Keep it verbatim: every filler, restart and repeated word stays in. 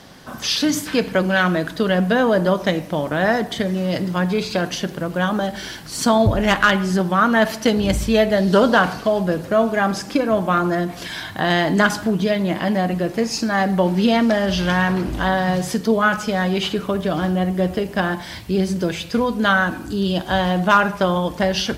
Wszystkie programy, które były do tej pory, czyli dwadzieścia trzy programy, są realizowane, w tym jest jeden dodatkowy program skierowany na spółdzielnie energetyczne, bo wiemy, że sytuacja, jeśli chodzi o energetykę, jest dość trudna i warto też